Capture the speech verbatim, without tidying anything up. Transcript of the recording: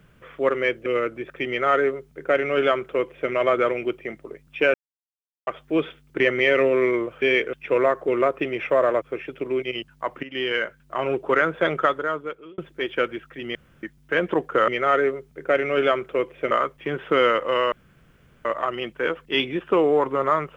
forme de discriminare pe care noi le-am tot semnalat de-a lungul timpului. Ceea a spus premierul de Ciolacu la Timișoara la sfârșitul lunii aprilie anul curent se încadrează în specia discriminării, pentru că discriminare pe care noi le-am tot semnat, țin să uh, amintesc, există o ordonanță